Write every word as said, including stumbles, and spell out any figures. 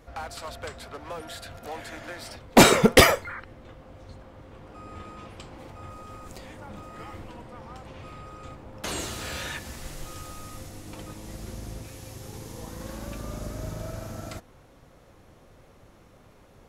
Add suspect to the most wanted list.